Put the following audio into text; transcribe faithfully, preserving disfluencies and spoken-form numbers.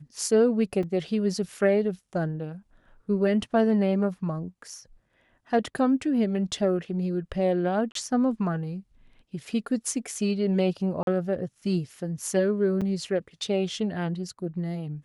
so wicked that he was afraid of Thunder, who went by the name of Monks, had come to him and told him he would pay a large sum of money if he could succeed in making Oliver a thief and so ruin his reputation and his good name.